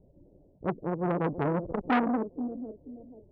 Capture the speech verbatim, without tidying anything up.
If every other day,